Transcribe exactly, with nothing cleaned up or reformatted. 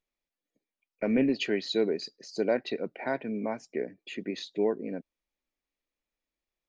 A military service selected a pattern masker to be stored in a